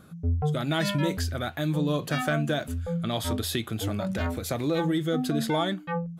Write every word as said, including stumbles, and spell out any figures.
It's got a nice mix of that enveloped F M depth and also the sequencer on that depth. Let's add a little reverb to this line.